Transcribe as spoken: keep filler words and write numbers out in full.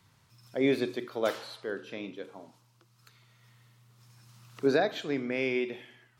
I use it to collect spare change at home. It was actually made